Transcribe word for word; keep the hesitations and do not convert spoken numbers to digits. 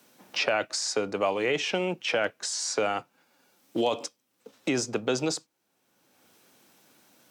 checks uh, the valuation, checks uh, what is the business